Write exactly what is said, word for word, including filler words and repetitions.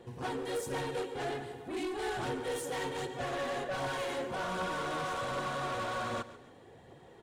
Understand it better, we will understand it better by and by.